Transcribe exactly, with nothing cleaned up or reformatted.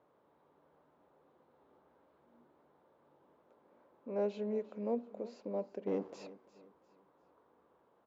нажми кнопку смотреть